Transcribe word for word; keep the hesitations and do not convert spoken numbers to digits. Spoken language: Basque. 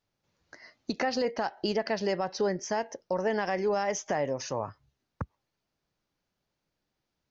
Ikasle eta irakasle batzuentzat ordenagailua ez da erosoa.